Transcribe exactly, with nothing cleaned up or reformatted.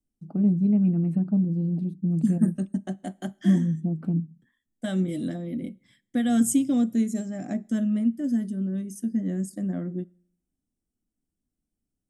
Con el cine a mí no me sacan de esos centros comerciales. No me sacan. También la veré. Pero sí, como te dice, o sea, actualmente, o sea, yo no he visto que hayan estrenado Orgullo